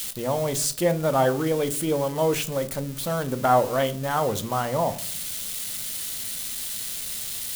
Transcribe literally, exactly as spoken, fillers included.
The only skin that I really feel emotionally concerned about right now is my own.